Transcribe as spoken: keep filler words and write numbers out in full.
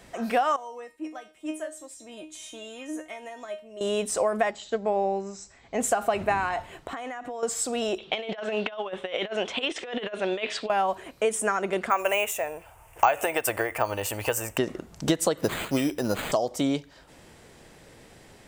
go with, like, pizza is supposed to be cheese and then like meats or vegetables and stuff like that. Pineapple is sweet and it doesn't go with it. It doesn't taste good, it doesn't mix well. It's not a good combination. I think it's a great combination because it gets like the sweet and the salty